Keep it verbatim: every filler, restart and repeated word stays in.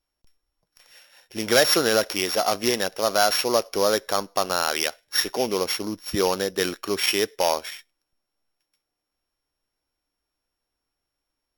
L'ingresso nella chiesa avviene attraverso la torre campanaria, secondo la soluzione del clocher-porche.